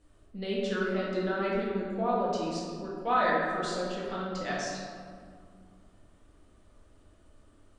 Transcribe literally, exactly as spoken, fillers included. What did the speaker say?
Nature had denied him the qualities required for such a contest.